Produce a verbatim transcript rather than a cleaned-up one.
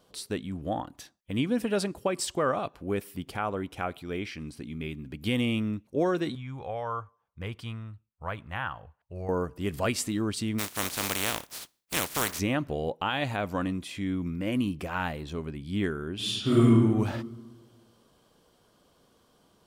that you want. And even if it doesn't quite square up with the calorie calculations that you made in the beginning, or that you are making right now, or the advice that you're receiving from somebody else. You know, for example, I have run into many guys over the years who